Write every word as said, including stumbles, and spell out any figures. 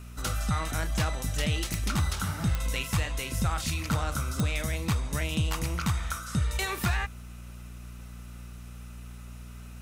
was on a double date. They said they saw she wasn't wearing your ring.